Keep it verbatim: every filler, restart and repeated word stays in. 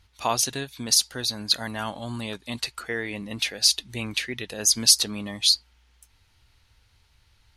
Positive misprisms are now only of antiquarian interest, being treated as misdemeanors.